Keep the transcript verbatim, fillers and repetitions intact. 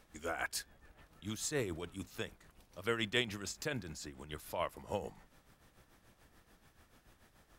That. You say what you think. A very dangerous tendency when you're far from home.